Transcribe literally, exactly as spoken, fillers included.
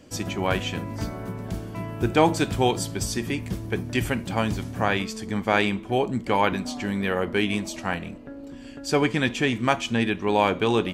situations. The dogs are taught specific but different tones of praise to convey important guidance during their obedience training, so we can achieve much needed reliability